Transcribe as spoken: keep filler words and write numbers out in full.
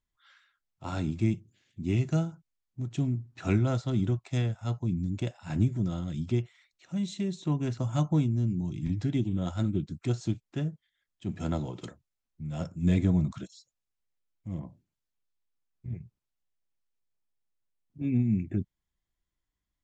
'아 이게 얘가 뭐 좀 별나서 이렇게 하고 있는 게 아니구나. 이게 현실 속에서 하고 있는 뭐 일들이구나.' 하는 걸 느꼈을 때 좀 변화가 오더라고. 나 내 경우는 그랬어. 어. 음. 음음. 그